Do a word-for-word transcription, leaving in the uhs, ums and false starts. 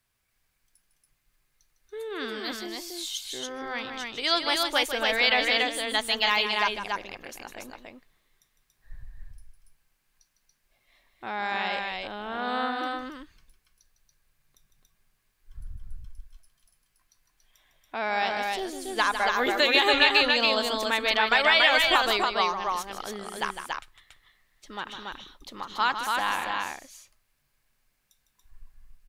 Hmm, this is, this is strange. strange. You look most places on the radar, there's, there's nothing, and I got the there's nothing. nothing. Alright, um... Alright, let's just zap, zap everything. I'm not even gonna listen to my radar. My radar is probably wrong. I'm just gonna zap, zap. To my, to my, to my hot stars.